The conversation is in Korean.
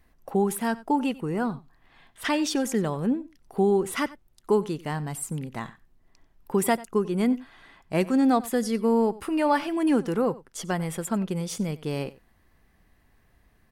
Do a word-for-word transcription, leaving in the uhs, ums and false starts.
고사꼬기고요. 사이시옷을 넣은 고삿꼬기가 맞습니다. 고삿꼬기는 애구는 없어지고 풍요와 행운이 오도록 집안에서 섬기는 신에게